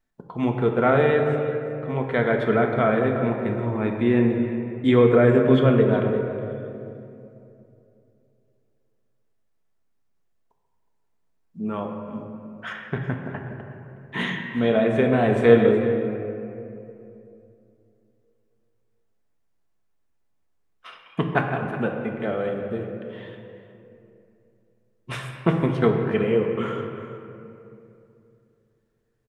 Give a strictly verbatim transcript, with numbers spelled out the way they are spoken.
Como que otra vez, como que agachó la cabeza y como que no, ahí viene. Y otra vez se puso a alegarle. No. Mera escena de celos. Prácticamente. Yo creo.